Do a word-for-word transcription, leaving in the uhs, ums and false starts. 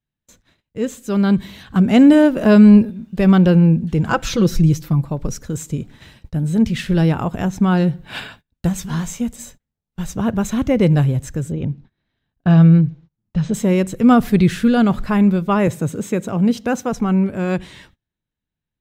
ist, sondern am Ende, ähm, wenn man dann den Abschluss liest von Corpus Christi, dann sind die Schüler ja auch erstmal, das war's jetzt? Was, war, was hat er denn da jetzt gesehen? Ähm, das ist ja jetzt immer für die Schüler noch kein Beweis. Das ist jetzt auch nicht das, was man äh,